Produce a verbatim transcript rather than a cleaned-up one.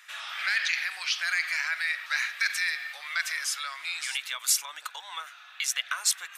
وجه مشترک همه وحدت امت اسلامی. Unity of Islamic Ummah is the aspect